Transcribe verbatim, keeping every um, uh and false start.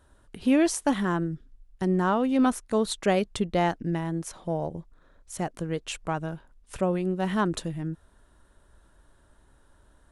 "Here's the ham, and now you must go straight to Dead Man's Hall," said the rich brother, throwing the ham to him.